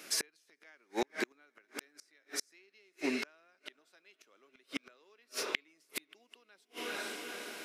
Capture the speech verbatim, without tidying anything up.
hacerse cargo de una advertencia seria y fundada que nos han hecho a los legisladores el Instituto Nacional